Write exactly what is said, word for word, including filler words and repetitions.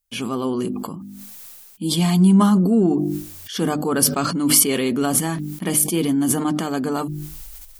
сдерживала улыбку. «Я не могу!» Широко распахнув серые глаза, растерянно замотала головой.